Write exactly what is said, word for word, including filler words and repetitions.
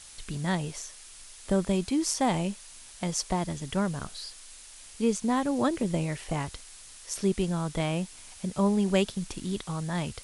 to be nice, though they do say, as fat as a dormouse. It is not a wonder they are fat, sleeping all day and only waking to eat all night.